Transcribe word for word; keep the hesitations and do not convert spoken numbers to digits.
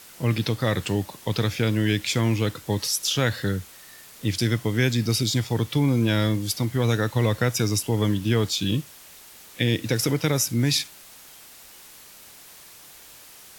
Olgi Tokarczuk o trafianiu jej książek pod strzechy i w tej wypowiedzi dosyć niefortunnie wystąpiła taka kolokacja ze słowem idioci. I, i tak sobie teraz myśl,